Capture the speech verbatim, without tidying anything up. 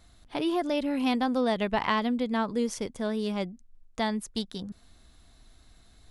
Hetty had laid her hand on the letter, but Adam did not loose it till he had done speaking.